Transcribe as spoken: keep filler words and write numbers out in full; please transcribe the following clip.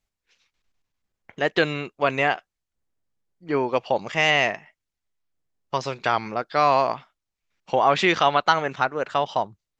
และจนวันเนี้ยอยู่กับผมแค่ความทรงจำแล้วก็ผมเอาชื่อเขามาตั้งเป็นพาสเวิร์ดเข้าคอม